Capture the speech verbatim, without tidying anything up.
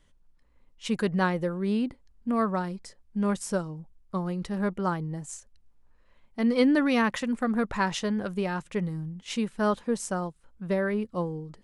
She could neither read, nor write, nor sew, owing to her blindness. And in the reaction from her passion of the afternoon she felt herself very old